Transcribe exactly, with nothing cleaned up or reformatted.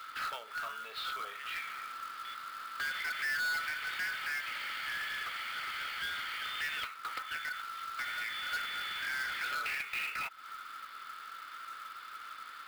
fault on this switch.